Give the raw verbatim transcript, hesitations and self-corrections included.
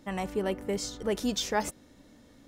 And I feel like this, like he trusts